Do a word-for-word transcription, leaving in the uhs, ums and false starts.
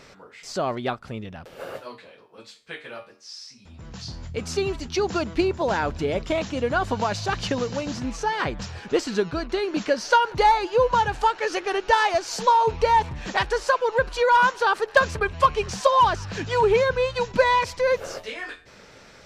commercial. Sorry, I'll clean it up. Okay, let's pick it up at Seeds. It seems that you good people out there can't get enough of our succulent wings and sides. This is a good thing because someday you motherfuckers are gonna die a slow death after someone rips your arms off and dunks them in fucking sauce. You hear me, you bastards? Damn it.